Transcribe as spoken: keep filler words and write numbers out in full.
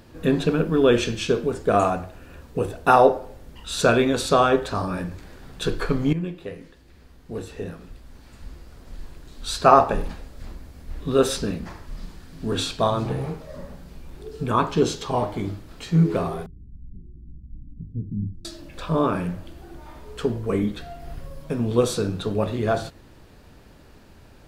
intimate relationship with God without setting aside time to communicate with Him. Stopping, listening, responding, not just talking to God. Time to wait and listen to what He has.